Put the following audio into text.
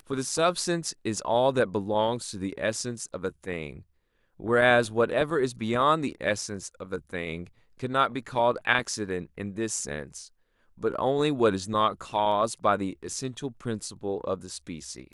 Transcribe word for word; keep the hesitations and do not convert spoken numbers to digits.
For the substance is all that belongs to the essence of a thing, whereas whatever is beyond the essence of a thing cannot be called accident in this sense, but only what is not caused by the essential principle of the species.